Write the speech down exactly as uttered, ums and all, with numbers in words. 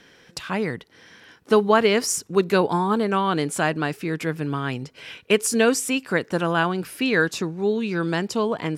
Tired. The what ifs would go on and on inside my fear-driven mind. It's no secret that allowing fear to rule your mental and